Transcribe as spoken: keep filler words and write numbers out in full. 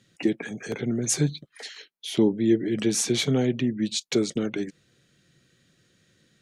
get an error message. So we have added session I D which does not exist.